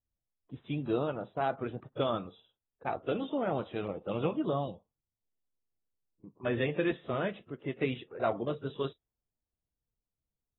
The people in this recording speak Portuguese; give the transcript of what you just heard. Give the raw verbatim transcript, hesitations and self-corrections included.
que se engana, sabe? Por exemplo, Thanos. Cara, Thanos não é um anti-herói, Thanos é um vilão. Mas é interessante porque tem algumas pessoas